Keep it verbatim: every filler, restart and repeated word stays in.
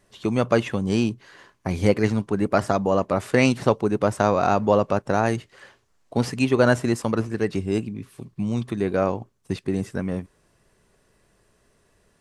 Acho que eu me apaixonei. As regras de não poder passar a bola pra frente, só poder passar a bola pra trás. Consegui jogar na seleção brasileira de rugby, foi muito legal essa experiência da minha vida.